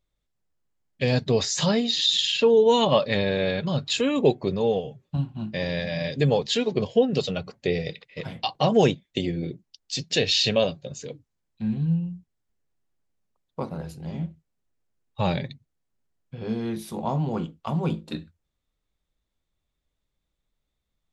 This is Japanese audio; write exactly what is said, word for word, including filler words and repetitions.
えっと、最初は、えー、まあ、中国の、うんうん。えー、でも中国の本土じゃなくて、えーはい。あ、アモイっていうちっちゃい島だったんですよ。うーん。そうだったんですね。はい。えー、そう、アモイ。アモイって